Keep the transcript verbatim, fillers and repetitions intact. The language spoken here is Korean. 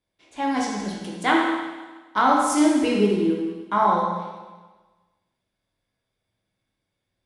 사용하시면 더 좋겠죠? I'll soon be with you. I'll